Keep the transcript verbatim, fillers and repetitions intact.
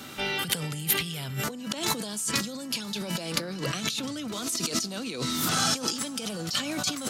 With the Leave P M. When you bank with us, you'll encounter a banker who actually wants to get to know you. You'll even get an entire team of